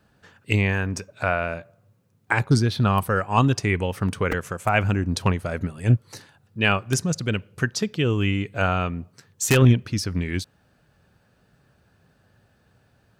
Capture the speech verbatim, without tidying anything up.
and uh, acquisition offer on the table from Twitter for five hundred twenty-five million dollars. Now, this must have been a particularly um, salient piece of news.